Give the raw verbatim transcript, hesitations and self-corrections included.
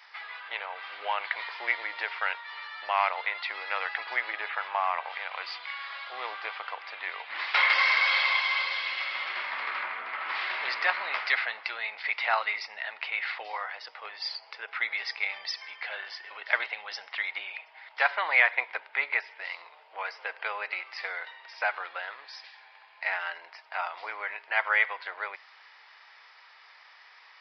you know, one completely different model into another completely different model, you know, is a little difficult to do. It was definitely different doing fatalities in M K four as opposed to the previous games because it was, everything was in three D. Definitely, I think the biggest thing was the ability to sever limbs, and um, we were never able to really